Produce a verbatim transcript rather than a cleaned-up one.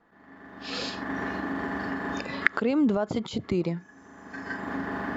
крым двадцать четыре